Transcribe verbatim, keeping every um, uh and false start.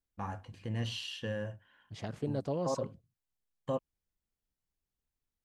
بعتت لناش. مش عارفين نتواصل. طلب